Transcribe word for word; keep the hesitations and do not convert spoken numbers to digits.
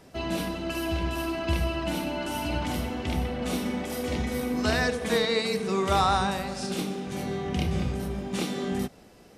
Let faith arise.